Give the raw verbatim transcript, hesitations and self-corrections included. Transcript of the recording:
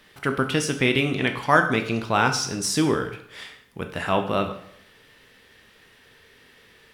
after participating in a card-making class in Seward with the help of